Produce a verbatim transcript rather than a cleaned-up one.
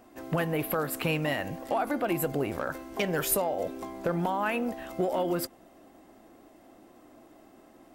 when they first came in. Well, everybody's a believer in their soul. Their mind will always